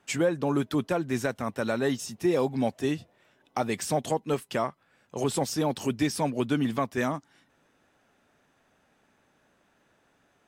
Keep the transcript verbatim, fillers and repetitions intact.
actuelle dans le total des atteintes à la laïcité a augmenté, avec cent trente-neuf cas recensés entre décembre deux mille vingt et un